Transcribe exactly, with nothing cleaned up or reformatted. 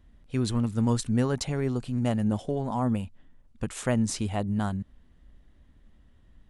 He was one of the most military-looking men in the whole army, but friends he had none.